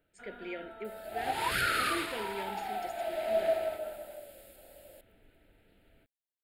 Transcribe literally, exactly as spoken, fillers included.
Disgyblion uwchradd a oedolion sy'n dysgu Cymraeg.